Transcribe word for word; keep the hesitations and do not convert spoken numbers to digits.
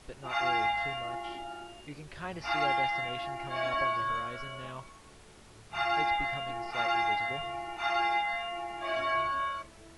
but not really too much. You can kind of see our destination coming up on the horizon now. It's becoming slightly visible.